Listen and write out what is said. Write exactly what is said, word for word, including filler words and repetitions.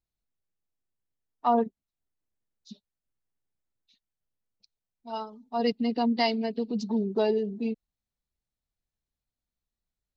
और हाँ, और इतने कम टाइम में तो कुछ गूगल भी।